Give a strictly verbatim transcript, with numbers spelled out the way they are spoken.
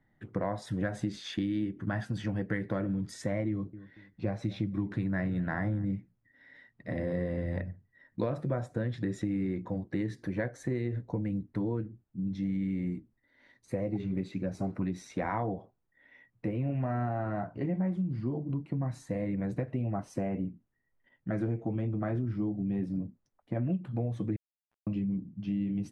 próximo, já assisti, por mais que não seja um repertório muito sério, já assisti Brooklyn Nine-Nine. É, gosto bastante desse contexto, já que você comentou de séries de investigação policial, tem uma. Ele é mais um jogo do que uma série, mas até tem uma série, mas eu recomendo mais o jogo mesmo, que é muito bom sobre de, de